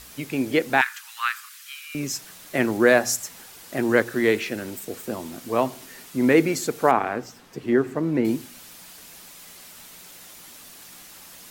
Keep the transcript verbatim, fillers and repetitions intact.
you can get back to a life of ease and rest and recreation and fulfillment? Well, you may be surprised to hear from me